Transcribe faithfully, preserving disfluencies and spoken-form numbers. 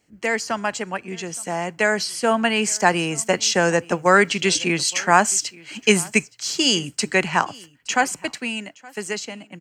There's so much in what you just said. There are so many studies that show that the word you just used, trust, is the key to good health. Trust between physician and